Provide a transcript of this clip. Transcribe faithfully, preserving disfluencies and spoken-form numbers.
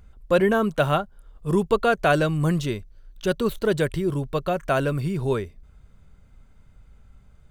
परिणामतः रूपका तालम म्हणजे चतुस्र जठी रूपका तालमही होय.